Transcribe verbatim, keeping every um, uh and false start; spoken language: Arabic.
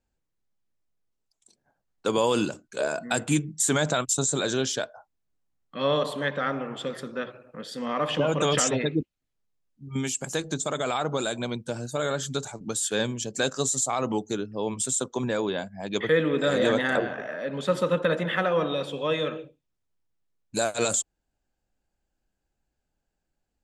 طب اقول لك، آه، مم. اكيد سمعت عن مسلسل اشغال شقه. اه، سمعت عنه المسلسل ده بس ما اعرفش، ما لا انت اتفرجتش مش محتاج عليه. مش محتاج تتفرج على عربي ولا اجنبي، انت هتتفرج عليه عشان تضحك بس، فاهم؟ مش هتلاقي قصص عربي وكده، هو مسلسل كوميدي قوي يعني، هيعجبك حلو ده يعني. هيعجبك قوي. ه- المسلسل ده ثلاثين حلقة ولا صغير؟ لا لا.